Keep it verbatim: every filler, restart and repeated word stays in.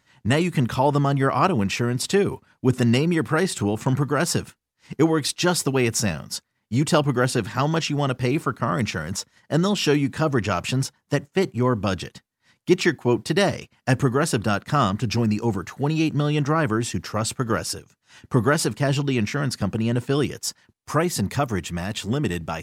Now you can call them on your auto insurance too with the Name Your Price tool from Progressive. It works just the way it sounds. You tell Progressive how much you want to pay for car insurance, and they'll show you coverage options that fit your budget. Get your quote today at Progressive dot com to join the over twenty-eight million drivers who trust Progressive. Progressive Casualty Insurance Company and Affiliates. Price and coverage match limited by